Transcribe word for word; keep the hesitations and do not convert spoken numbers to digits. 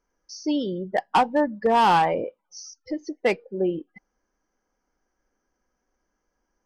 See, the other guy specifically